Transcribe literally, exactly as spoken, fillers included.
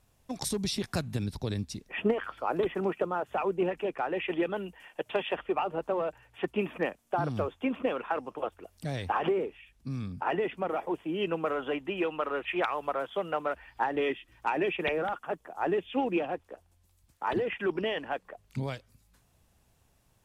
ينقصوا باش يقدم تقول انت؟ شنو ينقصوا؟ علاش المجتمع السعودي هكاك؟ علاش اليمن تفشخ في بعضها توا ستين سنه؟ تعرف توا ستين سنه والحرب متواصله. علاش؟ مم. علاش مره حوثيين ومره زيديه ومره شيعه ومره سنه ومره علاش؟ علاش العراق هكا؟ علاش سوريا هكا؟ علاش لبنان هكا؟ وي